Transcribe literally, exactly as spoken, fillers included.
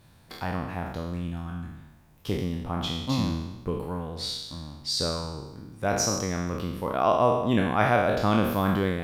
I don't have to lean on kicking and punching to mm. book roles. Mm. So that's something I'm looking for. I'll, I'll, you know, I have a ton of fun doing it.